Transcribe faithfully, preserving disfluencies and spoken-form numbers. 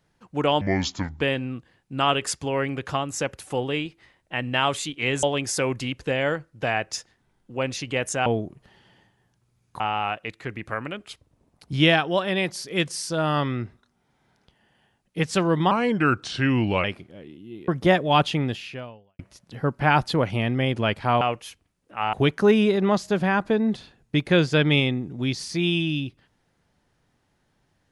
would almost have been not exploring the concept fully, and now she is falling so deep there that when she gets out, uh, it could be permanent. Yeah, well, and it's it's um, it's a reminder too. Like, like forget watching the show. Like her path to a handmaid, like how uh, quickly it must have happened. Because I mean, we see